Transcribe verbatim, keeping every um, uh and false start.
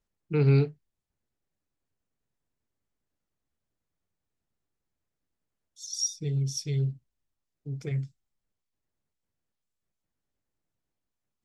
Uhum. Sim, sim, entendo.